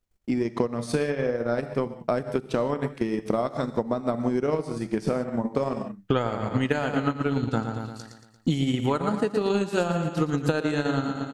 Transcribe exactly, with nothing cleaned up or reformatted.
y de conocer a estos, a estos chabones que trabajan con bandas muy grosas y que saben un montón. Claro, mirá, no me preguntan. ¿Y guardaste toda esa instrumentaria